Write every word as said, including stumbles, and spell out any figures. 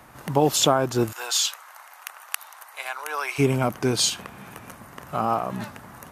both sides of this and really heating up this um,